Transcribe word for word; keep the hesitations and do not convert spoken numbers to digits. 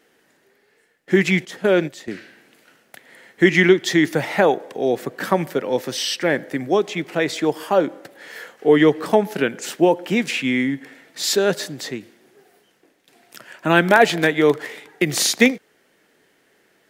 Who do you turn to? Who do you look to for help or for comfort or for strength? In what do you place your hope or your confidence? What gives you certainty? And I imagine that your instinct